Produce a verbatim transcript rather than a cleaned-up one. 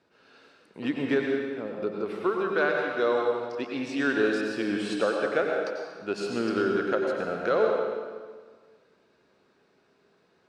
You can get, uh, the, the further back you go, the easier it is to start the cut, the smoother the cut's going to go.